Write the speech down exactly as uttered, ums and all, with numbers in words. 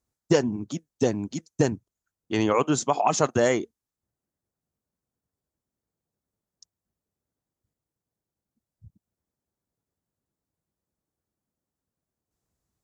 جدا جدا جدا، يعني يقعدوا يسبحوا عشر دقائق.